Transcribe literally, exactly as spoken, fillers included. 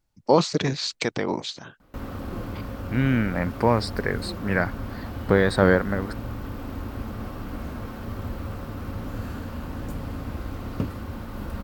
Postres, ¿qué te gusta? Mmm, en postres, mira, pues a ver, me gusta.